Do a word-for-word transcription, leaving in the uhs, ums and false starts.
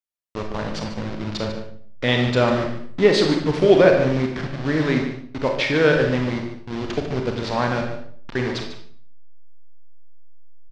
playing something in winter. And um, yeah, so we, before that, then we really we got Chur, and then we, we were talking with the designer,